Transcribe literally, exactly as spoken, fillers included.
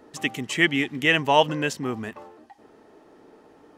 to contribute and get involved in this movement.